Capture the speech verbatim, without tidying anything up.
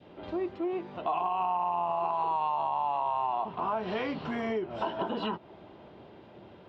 Tweet, tweet. Oh, I hate peeps.